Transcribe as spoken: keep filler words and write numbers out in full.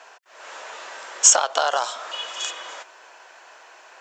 Satara